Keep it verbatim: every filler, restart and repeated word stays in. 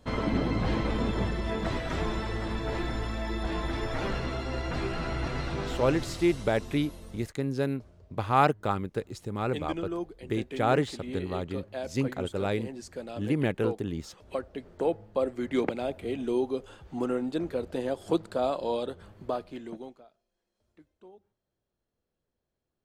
سالِڈ سٹیٹ بیٹری، یِتھ کٔنۍ زن بَہار کامہِ تہٕ اِستعمال باپتھ بیٚیہِ چارج سپدن واجیٚنۍ زنک الکلاین لی میٹل تہٕ لیس اور ٹک ٹاک پر ویڈیو بنا کے لوگ منورنجن کرتے ہیں خود کا اور باقی لوگوں کا۔ ٹک ٹاک